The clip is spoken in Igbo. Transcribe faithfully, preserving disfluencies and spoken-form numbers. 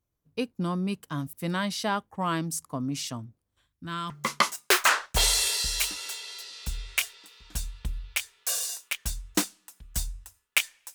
Economic and Financial Crimes Commission na